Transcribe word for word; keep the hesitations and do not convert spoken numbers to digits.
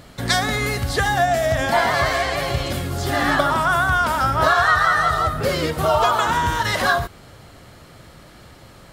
Angels, angels bow, bow before